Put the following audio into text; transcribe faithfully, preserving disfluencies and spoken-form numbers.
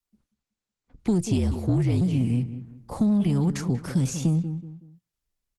不解胡人语，空留楚客心。